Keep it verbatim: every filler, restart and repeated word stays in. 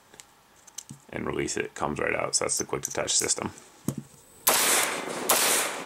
and release it. It comes right out. So that's the quick detach system.